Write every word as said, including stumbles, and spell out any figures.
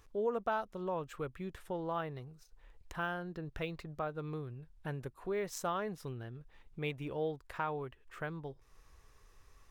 All about the lodge were beautiful linings, tanned and painted by the moon, and the queer signs on them made the old coward tremble.